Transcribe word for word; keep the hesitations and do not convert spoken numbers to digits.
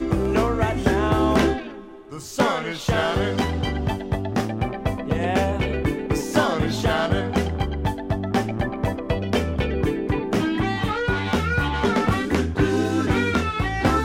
No, right now the sun is shining. Yeah, the sun is shining.